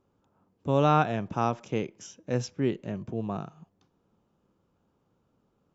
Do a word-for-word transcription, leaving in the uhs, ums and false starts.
Polar and Puff Cakes Espirit and Puma